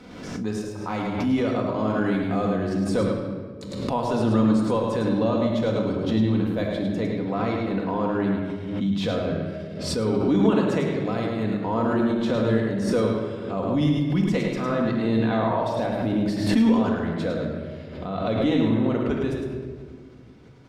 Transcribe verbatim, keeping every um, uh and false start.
this idea of honoring others. And so Paul says in Romans twelve ten, love each other with genuine affection, take delight in honoring each other. So we want to take delight in honoring each other, and so uh, we we take time in our all-staff meetings to honor each other. Uh, again, we want to put this